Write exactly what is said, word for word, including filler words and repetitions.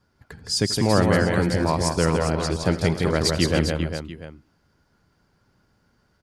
Six, Six more Americans, Americans lost their lives attempting to rescue him. him.